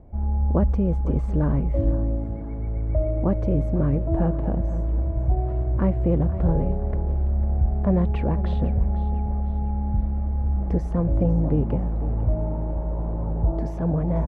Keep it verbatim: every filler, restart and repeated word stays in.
What is this life? What is my purpose? I feel a pulling, an attraction to something bigger, to someone else.